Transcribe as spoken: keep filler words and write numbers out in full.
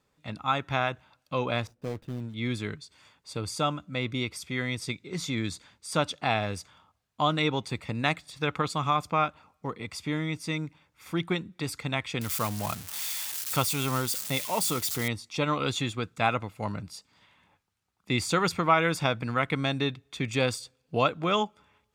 and iPad O S thirteen users, so some may be experiencing issues such as unable to connect to their personal hotspot or experiencing frequent disconnection from one. Customers may also experience general issues with data performance. The service providers have been recommended to just, what, Will?